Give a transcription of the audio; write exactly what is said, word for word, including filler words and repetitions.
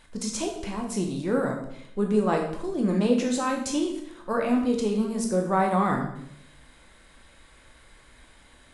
But to take Patsy to Europe would be like pulling the Major's eye teeth or amputating his good right arm.